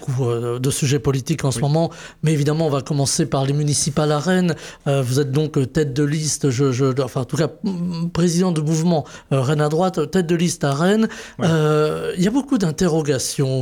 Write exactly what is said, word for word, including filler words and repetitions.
beaucoup de sujets politiques en ce oui. moment, mais évidemment, on va commencer par les municipales à Rennes. Euh, vous êtes donc tête de liste, je, je, enfin en tout cas président de mouvement euh, Rennes à droite, tête de liste à Rennes. Il ouais. euh, y a beaucoup d'interrogations